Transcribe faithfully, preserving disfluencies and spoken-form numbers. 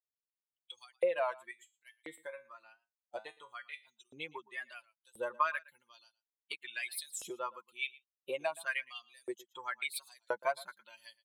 ਤੁਹਾਡੇ ਰਾਜ ਵਿੱਚ ਪ੍ਰੈਕਟਿਸ ਕਰਨ ਵਾਲਾ ਅਤੇ ਤੁਹਾਡੇ ਅੰਦਰੂਨੀ ਮੁੱਦਿਆਂ ਦਾ ਤਜਰਬਾ ਰੱਖਣ ਵਾਲਾ ਇੱਕ ਲਾਇਸੈਂਸਸ਼ੁਦਾ ਵਕੀਲ ਇਹਨਾਂ ਸਾਰੇ ਮਾਮਲਿਆਂ ਵਿੱਚ ਤੁਹਾਡੀ ਸਹਾਇਤਾ ਕਰ ਸਕਦਾ ਹੈ।